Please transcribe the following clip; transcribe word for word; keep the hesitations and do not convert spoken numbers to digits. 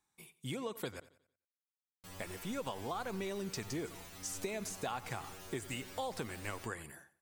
You look for them. And if you have a lot of mailing to do, Stamps dot com is the ultimate no-brainer.